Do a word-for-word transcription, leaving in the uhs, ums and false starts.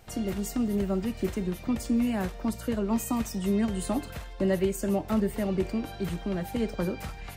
de la mission de deux mille vingt-deux qui était de continuer à construire l'enceinte du mur du centre. Il y en avait seulement un de fait en béton et du coup on a fait les trois autres.